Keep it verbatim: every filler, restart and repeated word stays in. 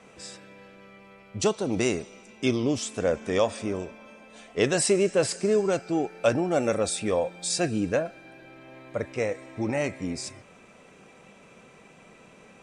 Jo també, il·lustre Teòfil, he decidit escriure-t'ho en una narració seguida perquè coneguis